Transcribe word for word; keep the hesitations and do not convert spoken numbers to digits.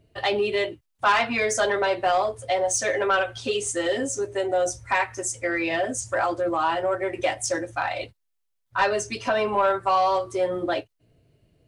I needed five years under my belt and a certain amount of cases within those practice areas for elder law in order to get certified. I was becoming more involved in like